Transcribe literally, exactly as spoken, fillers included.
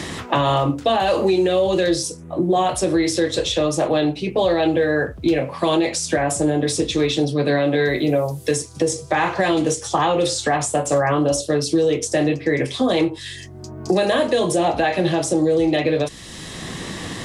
Um, but we know there's lots of research that shows that when people are under, you know, chronic stress and under situations where they're under, you know, this, this background, this cloud of stress that's around us for this really extended period of time, when that builds up, that can have some really negative effects.